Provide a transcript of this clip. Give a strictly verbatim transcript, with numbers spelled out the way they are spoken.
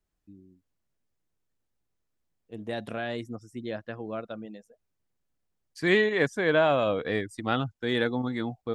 Y el Dead Rise, no sé si llegaste a jugar también ese. Sí, ese era, eh, si mal no estoy, era como que un juego